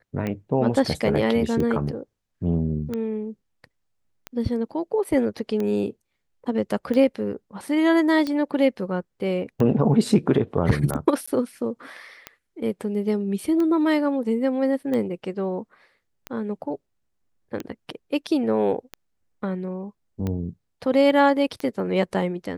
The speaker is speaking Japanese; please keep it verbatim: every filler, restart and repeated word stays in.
ないと、まあもしかしたら確かにあれ厳しいかも。がないと。うん。うん。私あの、高校生の時に食べたクレープ、忘れられない味のクレープがあって、こんな美味しいクレープあるんだ。そうそうそう。えっとね、でも店の名前がもう全然思い出せないんだけど、あの、こ、なんだっけ、駅の、あの、うん。トレーラーで来てたの、屋台みたい